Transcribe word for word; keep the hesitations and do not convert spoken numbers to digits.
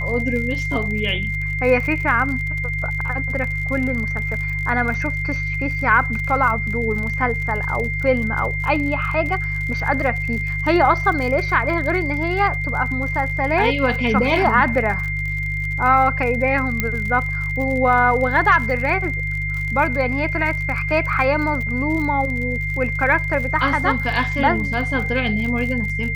قدر مش طبيعي. هي فيفي عبده قادرة في كل المسلسلات. انا ما شفتش فيفي عبده طالعة في دور مسلسل او فيلم او اي حاجة مش قادرة فيه. هي اصلا ميلاش عليها غير ان هي تبقى في مسلسلات ايوه كيداهم قادرة اه كيداهم بالظبط. وغادة عبد الرازق برضو يعني هي طلعت في حكاية حياة مظلومة والكاركتر بتاعها ده اصلا في اخر المسلسل طلع ان هي مريضة نفسية